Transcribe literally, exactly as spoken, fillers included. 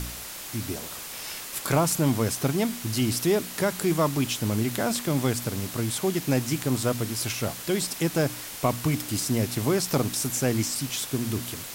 и белых. В красном вестерне действие, как и в обычном американском вестерне, происходит на Диком Западе США. То есть это попытки снять вестерн в социалистическом духе.